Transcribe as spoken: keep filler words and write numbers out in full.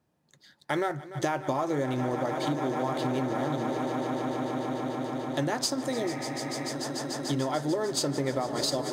I'm not that bothered anymore by people walking in randomly. And that's something, you know, I've learned something about myself